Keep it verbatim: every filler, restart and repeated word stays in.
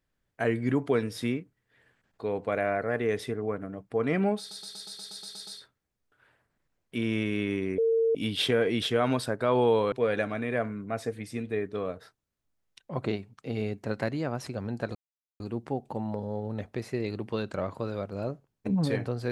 al grupo en sí, como para agarrar y decir, bueno, nos ponemos y, y, lle- y llevamos a cabo de la manera más eficiente de todas. Ok, eh, trataría básicamente al grupo como una especie de grupo de trabajo de verdad. Sí. Entonces,